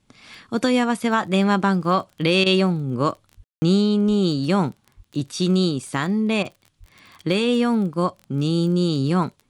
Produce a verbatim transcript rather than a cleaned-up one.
お問い合わせは電話番号 ゼロよんご にーにーよん いちにーさんゼロ ゼロよんご にーにーよん